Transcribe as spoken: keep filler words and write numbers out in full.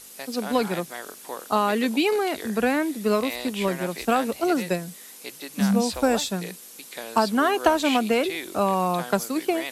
за блогеров. А любимый бренд белорусских блогеров сразу эл эс бэ. Slow Fashion. Одна и та же модель э, косухи